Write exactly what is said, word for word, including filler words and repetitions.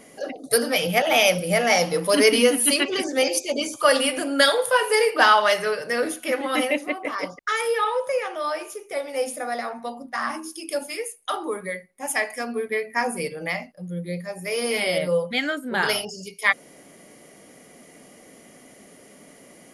Tudo bem, releve, releve. Eu poderia simplesmente ter escolhido não fazer igual, mas eu, eu fiquei morrendo de vontade. Aí ontem à noite, terminei de trabalhar um pouco tarde. O que, que eu fiz? Hambúrguer. Tá certo que é hambúrguer caseiro, né? Hambúrguer É, caseiro, menos o mal. blend de carne